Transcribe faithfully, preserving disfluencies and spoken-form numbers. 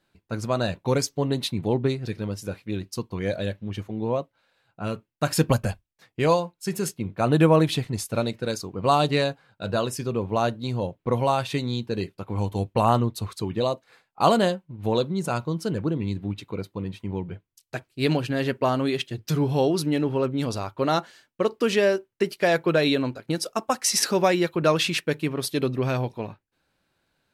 takzvané korespondenční volby, řekneme si za chvíli, co to je a jak může fungovat, tak se plete. Jo, sice s tím kandidovali všechny strany, které jsou ve vládě, dali si to do vládního prohlášení, tedy takového toho plánu, co chcou dělat, ale ne, volební zákon se nebude měnit vůči korespondenční volby. Tak je možné, že plánují ještě druhou změnu volebního zákona, protože teďka jako dají jenom tak něco a pak si schovají jako další špeky prostě do druhého kola.